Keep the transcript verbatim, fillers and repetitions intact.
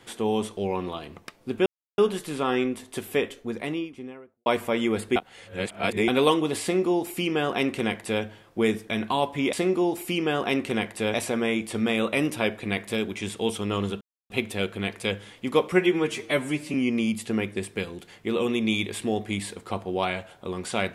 stores or online. The build is designed to fit with any generic Wi-Fi U S B and along with a single female end connector with an R P single female end connector S M A to male N-type connector, which is also known as a pigtail connector, you've got pretty much everything you need to make this build. You'll only need a small piece of copper wire alongside.